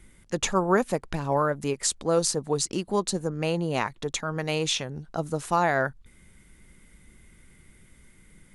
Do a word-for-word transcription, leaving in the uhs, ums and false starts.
The terrific power of the explosive was equal to the maniac determination of the fire.